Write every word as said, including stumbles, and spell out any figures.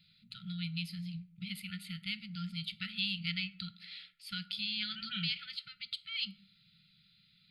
no início, assim, recém-nascida, teve dorzinha de barriga, né, e tudo. Só que ela dormia relativamente bem.